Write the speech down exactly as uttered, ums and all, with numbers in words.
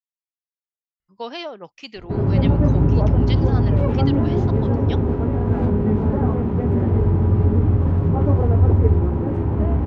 그거 해요, 럭키드로. 왜냐면 거기 동진산을 럭키드로 했었거든요.